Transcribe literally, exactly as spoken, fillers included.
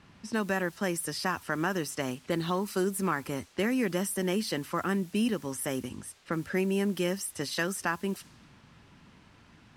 There's no better place to shop for Mother's Day than Whole Foods Market. They're your destination for unbeatable savings, from premium gifts to show-stopping.